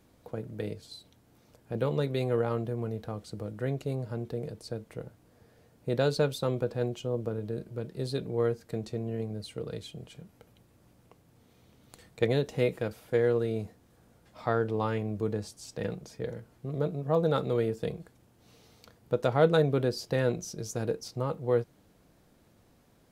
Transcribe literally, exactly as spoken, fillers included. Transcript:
quite base. I don't like being around him when he talks about drinking, hunting, et cetera. He does have some potential, but it is, but is it worth continuing this relationship? Okay, I'm going to take a fairly hardline Buddhist stance here. Probably not in the way you think. But the hardline Buddhist stance is that it's not worth